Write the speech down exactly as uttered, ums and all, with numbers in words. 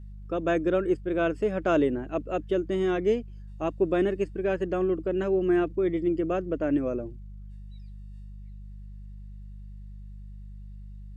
का बैकग्राउंड इस प्रकार से हटा लेना है। अब अब चलते हैं आगे। आपको बैनर किस प्रकार से डाउनलोड करना है वो मैं आपको एडिटिंग के बाद बताने वाला हूँ।